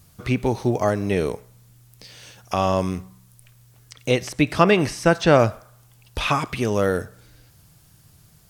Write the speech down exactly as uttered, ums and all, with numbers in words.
people who are new. Um, it's becoming such a popular